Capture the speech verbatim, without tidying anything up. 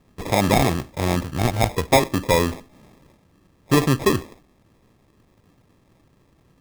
to calm down and not have to fight because he was in truth.